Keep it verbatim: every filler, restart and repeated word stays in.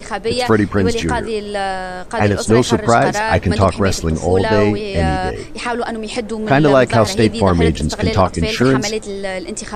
Freddie Prinze Junior And it's no surprise I can talk wrestling all day, any day. Kind of like how State Farm agents can talk insurance.